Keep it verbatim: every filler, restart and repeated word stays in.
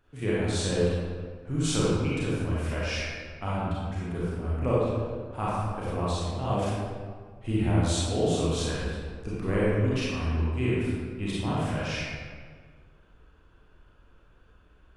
If he has said, Whoso eateth my flesh, and drinketh my blood, hath everlasting life, he has also said, The bread which I will give is my flesh.